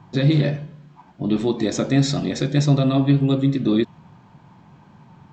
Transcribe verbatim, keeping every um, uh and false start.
R E, onde eu vou ter essa tensão. E essa tensão dá nove vírgula vinte e dois